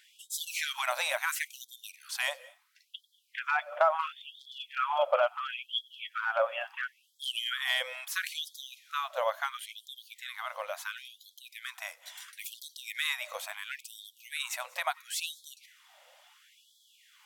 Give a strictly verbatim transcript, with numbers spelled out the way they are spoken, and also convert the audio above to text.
Sergio, buenos días, gracias por atendernos, ¿eh? Estamos para a la audiencia. Eh, Sergio, usted ha estado trabajando sobre todo lo que tiene que ver con la salud, concretamente de médicos en el norte de la provincia, un tema crucial.